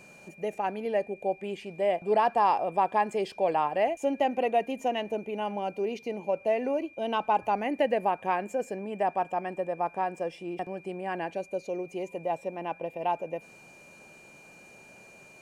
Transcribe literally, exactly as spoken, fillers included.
de familiile cu copii și de durata vacanței școlare. Suntem pregătiți să ne întâmpinăm turiști în hoteluri, în apartamente de vacanță. Sunt mii de apartamente de vacanță și în ultimii ani această soluție este de asemenea preferată de